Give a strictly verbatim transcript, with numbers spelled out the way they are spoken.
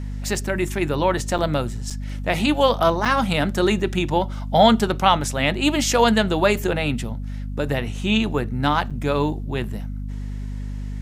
Exodus thirty-three, the Lord is telling Moses that he will allow him to lead the people on to the promised land, even showing them the way through an angel, but that he would not go with them.